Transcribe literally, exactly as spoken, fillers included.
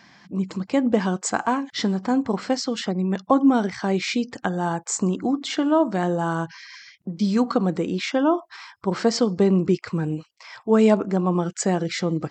נתמקד בהרצאה שנתן פרופסור שאני מאוד מעריכה אישית על הצניעות שלו ועל הדיוק המדעי שלו, פרופסור בן ביקמן. הוא היה גם המרצה הראשון